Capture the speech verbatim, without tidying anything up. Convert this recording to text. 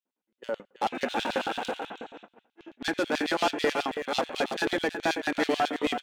मैं तो धन्यवाद दे रहा हूँ, आपको अच्छा नहीं लगता है धन्यवाद भी